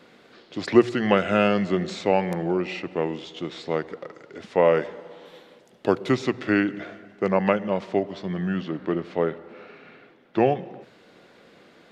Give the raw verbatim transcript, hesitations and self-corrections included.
just lifting my hands in song and worship, I was just like, if I participate, then I might not focus on the music, but if I don't